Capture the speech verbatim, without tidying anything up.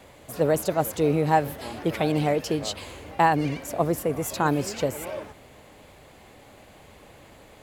The rest of us do who have Ukrainian heritage. Um, so obviously this time it's just